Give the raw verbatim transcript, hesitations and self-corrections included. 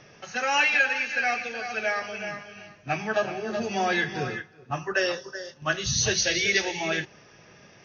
അസ്റായീൽ അലൈഹിസ്സലാത്തു വസ്സലാമും നമ്മുടെ റൂഹുമായിട്ട്, നമ്മുടെ മനുഷ്യ ശരീരവുമായിട്ട്